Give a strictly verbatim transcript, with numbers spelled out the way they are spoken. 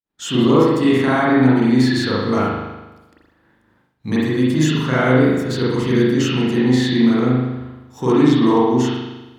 Σου δόθηκε η χάρη να μιλήσεις απλά. Με τη δική σου χάρη θα σε αποχαιρετήσουμε κι εμείς σήμερα, χωρίς λόγους,